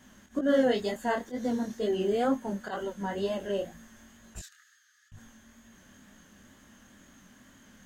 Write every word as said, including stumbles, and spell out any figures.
Círculo de Bellas Artes de Montevideo con Carlos María Herrera.